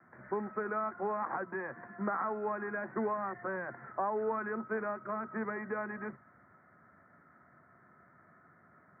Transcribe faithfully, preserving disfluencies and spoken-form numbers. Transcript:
انطلاق واحد مع أول الأشواط، أول انطلاقات ميدان دس